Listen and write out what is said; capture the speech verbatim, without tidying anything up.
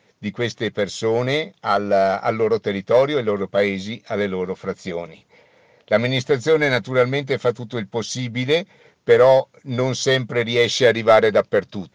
di queste persone al, al loro territorio, ai loro paesi, alle loro frazioni. L'amministrazione naturalmente fa tutto il possibile, però non sempre riesce ad arrivare dappertutto.